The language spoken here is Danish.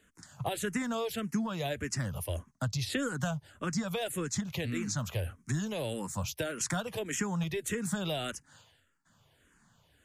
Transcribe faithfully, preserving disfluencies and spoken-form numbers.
Altså, det er noget, som du og jeg betaler for. At de sidder der, og de har hver fået tilkendt mm. en, som skal vidne over for Skattekommissionen i det tilfælde, at...